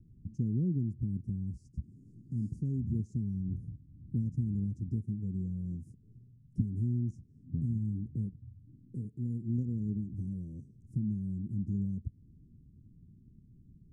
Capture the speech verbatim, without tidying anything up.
Joe Rogan's podcast and played your song while trying to watch a different video of Cam Hanes, yeah. and it, it it literally went viral from there and, and blew up.